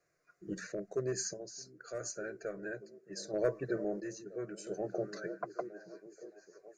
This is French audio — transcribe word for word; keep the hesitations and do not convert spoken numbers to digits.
Ils font connaissance grâce à Internet et sont rapidement désireux de se rencontrer.